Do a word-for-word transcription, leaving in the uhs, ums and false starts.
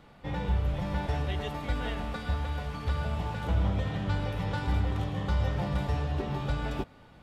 They just came in.